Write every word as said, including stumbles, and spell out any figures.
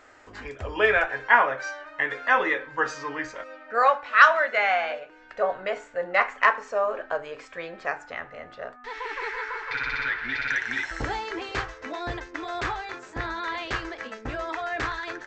between Elena and Alex, and Elliot versus Elisa. Girl Power Day! Don't miss the next episode of the Extreme Chess Championship. Technique, technique.